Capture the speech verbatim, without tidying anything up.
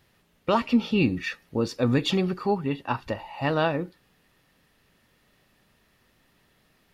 "Black and Huge" was originally recorded after "Hello!